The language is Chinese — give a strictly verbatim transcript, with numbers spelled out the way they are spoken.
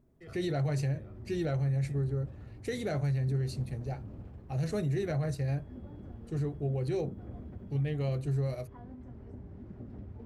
这一百块钱，这一百块钱是不是就是这一百块钱就是行权价啊？他说你这一百块钱，就是我我就不那个就是